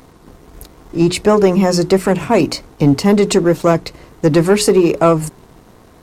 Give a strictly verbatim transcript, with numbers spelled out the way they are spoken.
Each building has a different height, intended to reflect the diversity of